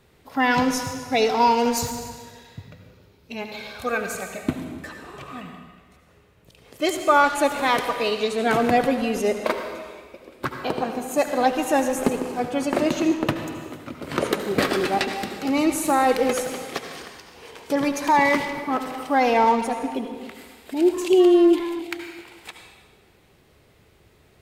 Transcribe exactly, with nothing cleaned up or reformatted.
crowns, crayons, and hold on a second. Come on. This box I've had for ages and I'll never use it. Like it says, it's the collector's edition. And inside is the retired crayons. I think in nineteen